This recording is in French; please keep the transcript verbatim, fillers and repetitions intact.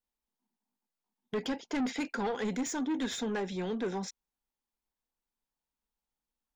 Le capitaine Fécamp est descendu de son avion devant